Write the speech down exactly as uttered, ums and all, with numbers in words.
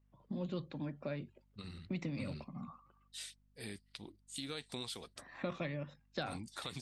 もうちょっともう一回見てみようかな。うんうん、えっと、意外と面白かった。わかります。じゃあ、感じ